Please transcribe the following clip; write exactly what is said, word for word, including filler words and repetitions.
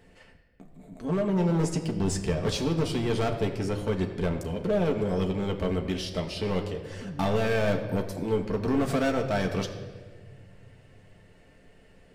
Воно мені не настільки близьке. Очевидно, що є жарти, які заходять прям добре, ну, але вони, напевно, більш там широкі. Але от, ну, про Бруно Феррера, та, я трошки